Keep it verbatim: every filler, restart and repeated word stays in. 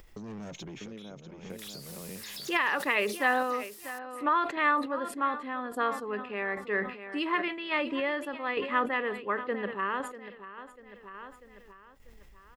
Doesn't even have to be fiction, have to be fiction really. Yeah, okay, so, yeah, okay, so small towns where the small town is also a character. Do you have any ideas of like how that has worked in the past?